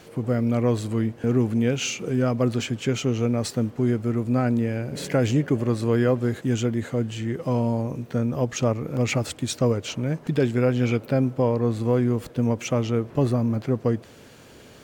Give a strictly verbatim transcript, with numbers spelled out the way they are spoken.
wpływają na rozwój również. Ja bardzo się cieszę, że następuje wyrównanie wskaźników rozwojowych, jeżeli chodzi o ten obszar warszawski stołeczny. Widać wyraźnie, że tempo rozwoju w tym obszarze poza metropolią